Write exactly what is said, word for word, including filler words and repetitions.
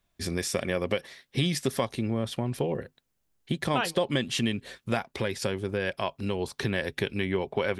and this, that, and the other, but he's the fucking worst one for it. He can't right. stop mentioning that place over there up north, Connecticut, New York, whatever.